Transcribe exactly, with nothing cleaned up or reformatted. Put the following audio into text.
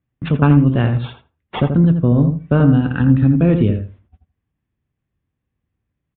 for Bangladesh, southern Nepal, Burma and Cambodia.